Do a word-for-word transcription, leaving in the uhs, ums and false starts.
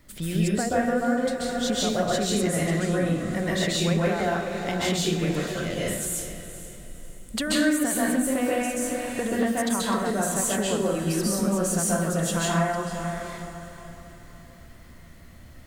Fused by the moment, she felt like she was in a dream, and that she'd wake up and she'd be with her kids. During the sentencing phase, the defense talked about sexual abuse Melissa suffered as a child.